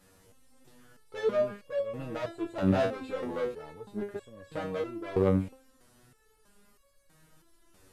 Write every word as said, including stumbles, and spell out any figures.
davranışlarını narsisten neredeyse bulacağımız bir kısım insanların davranış